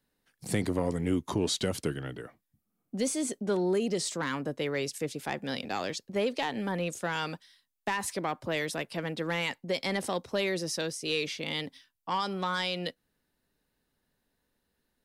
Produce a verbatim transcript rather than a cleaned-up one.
think of all the new cool stuff they're going to do. This is the latest round that they raised fifty-five million dollars. They've gotten money from basketball players like Kevin Durant, the N F L Players Association, online